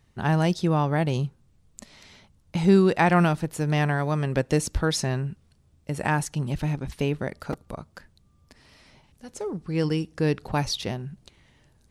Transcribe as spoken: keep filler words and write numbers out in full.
I like you already. Who, I don't know if it's a man or a woman, but this person is asking if I have a favorite cookbook. That's a really good question.